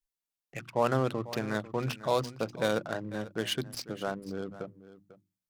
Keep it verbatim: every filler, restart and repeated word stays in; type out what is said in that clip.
Der Vorname drückt den Wunsch aus, dass er eine Beschützerin möge.